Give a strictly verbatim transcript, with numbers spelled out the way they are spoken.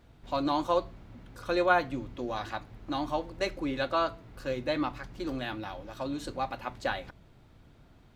พอน้องเขาเขาเรียกว่าอยู่ตัวครับน้องเขาได้คุยแล้วก็เคยได้มาพักที่โรงแรมเราแล้วเขารู้สึกว่าประทับใจครับ